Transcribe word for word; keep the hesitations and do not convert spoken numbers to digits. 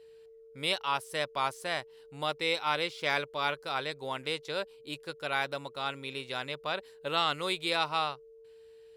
में आस्सै-पास्सै मते हारे शैल पार्कें आह्‌ले गुआंढै च इक कराए दा मकान मिली जाने पर र्‌हान होई गेआ हा।